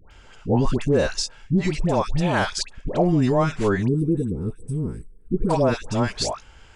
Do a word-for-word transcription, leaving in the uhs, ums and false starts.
Well, look at this. You can tell a task to only run for a limited amount of time. We call that a time slot.